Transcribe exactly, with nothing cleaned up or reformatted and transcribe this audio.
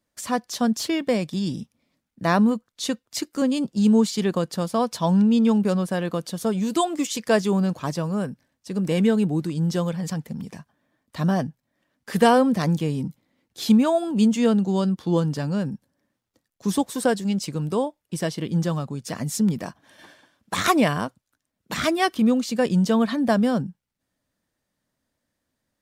사천칠백이 남욱 측 측근인 이모 씨를 거쳐서 정민용 변호사를 거쳐서 유동규 씨까지 오는 과정은 지금 네 명이 모두 인정을 한 상태입니다. 다만 그 다음 단계인 김용 민주연구원 부원장은 구속수사 중인 지금도 이 사실을 인정하고 있지 않습니다. 만약, 만약 김용 씨가 인정을 한다면